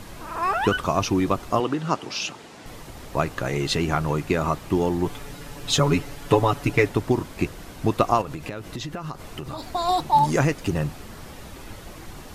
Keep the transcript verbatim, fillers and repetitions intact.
jotka asuivat Albin hatussa. Vaikka ei se ihan oikea hattu ollut, se oli tomaattikeittopurkki, mutta Albi käytti sitä hattuna. Ja hetkinen,